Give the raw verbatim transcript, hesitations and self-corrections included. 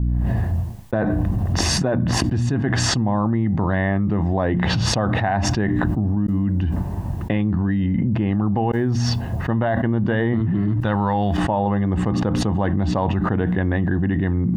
that that specific smarmy brand of like sarcastic, rude, angry gamer boys from back in the day mm-hmm. that were all following in the footsteps of like Nostalgia Critic and Angry Video Game